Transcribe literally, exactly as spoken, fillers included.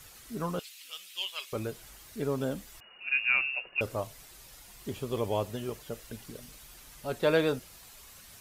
इन्होंने दो साल पहले इन्होंने था, इशरतुल आबाद ने जो एक्सेप्ट किया, चले गए।